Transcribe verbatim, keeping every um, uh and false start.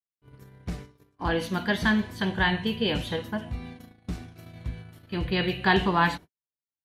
और इस मकर संक्रांति के अवसर पर, क्योंकि अभी कल्पवास